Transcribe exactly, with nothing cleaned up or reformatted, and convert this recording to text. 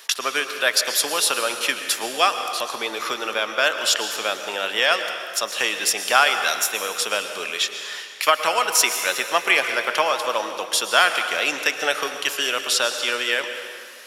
De har brutit räkenskapsår, så det var en Q två som kom in den sjunde november och slog förväntningarna rejält samt höjde sin guidance. Det var ju också väldigt bullish. Kvartalets siffror, tittar man på det enskilda kvartalet var de också där tycker jag. Intäkterna sjunker fyra procent year over year.